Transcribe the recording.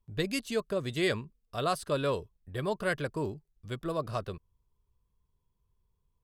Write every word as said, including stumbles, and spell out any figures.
Begich యొక్క విజయం అలాస్కాలో డెమోక్రాట్లకు విప్లవఘాతం.